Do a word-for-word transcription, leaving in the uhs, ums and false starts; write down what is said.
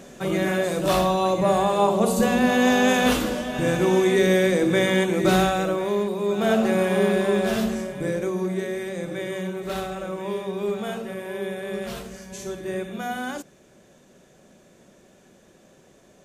بابا حسین به روی منبر اومده، به روی منبر اومده شده مست.